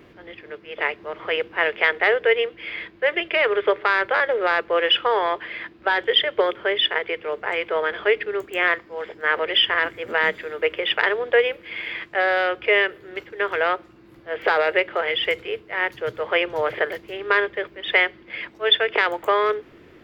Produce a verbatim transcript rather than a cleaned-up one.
دانه جنوبی رگبارهای پراکنده رو داریم. ضمن اینکه امروز و فردا علاوه بر بارش‌ها وزش بادهای شدید رو برای دامنه‌های جنوبی البرز، نوار شرقی و جنوب کشورمون داریم که میتونه حالا سبب کاهش دید در جاده‌های مواصلاتی این مناطق بشه. بارش‌ها کماکان